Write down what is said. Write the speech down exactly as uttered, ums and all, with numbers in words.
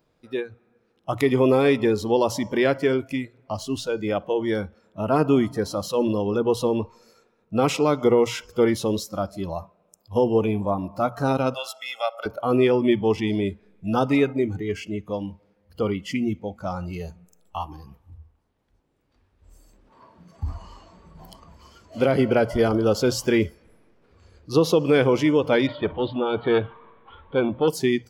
Ide. A keď ho nájde, zvolá si priateľky a susedy a povie: radujte sa so mnou, lebo som našla groš, ktorý som stratila. Hovorím vám, taká radosť býva pred anjelmi Božími nad jedným hriešnikom, ktorý činí pokánie. Amen. Drahí bratia a milé sestry, z osobného života iste poznáte ten pocit,